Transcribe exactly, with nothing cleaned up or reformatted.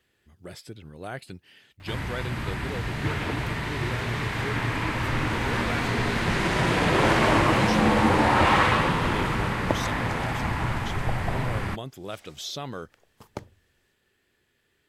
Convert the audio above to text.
rested and relaxed and jumped right into the middle of the field. One more month left of summer.